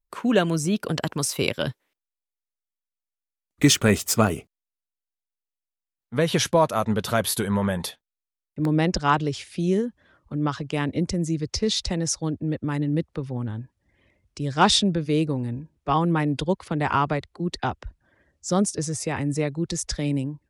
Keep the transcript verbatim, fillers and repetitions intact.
cooler Musik und Atmosphäre. Gespräch zwei. Welche Sportarten betreibst du im Moment? Im Moment radle ich viel und mache gern intensive Tischtennisrunden mit meinen Mitbewohnern. Die raschen Bewegungen bauen meinen Druck von der Arbeit gut ab. Sonst ist es ja ein sehr gutes Training,